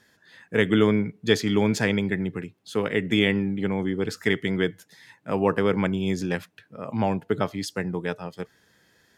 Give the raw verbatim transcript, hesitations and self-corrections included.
Regular जैसी loan signing करनी पड़ी. सो at the end you know we were scrapping with whatever money is left. Amount पे काफ़ी spend हो गया था फिर.